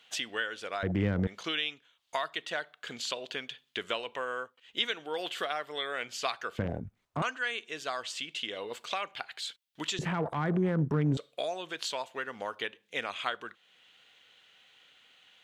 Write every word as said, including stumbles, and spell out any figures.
he wears at I B M, including architect, consultant, developer, even world traveler and soccer fan. Andre is our C T O of CloudPaks, which is how I B M brings all of its software to market in a hybrid.